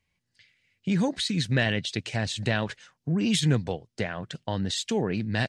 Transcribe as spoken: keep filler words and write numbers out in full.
He hopes he's managed to cast doubt, reasonable doubt, on the story Matt